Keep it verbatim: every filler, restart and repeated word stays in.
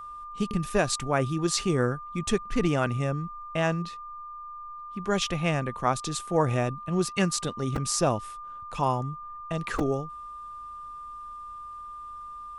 He confessed why he was here, you took pity on him, and—" He brushed a hand across his forehead and was instantly himself, calm and cool.